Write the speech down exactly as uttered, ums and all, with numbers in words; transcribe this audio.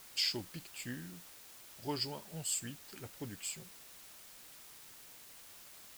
Shaw Pictures rejoint ensuite la production.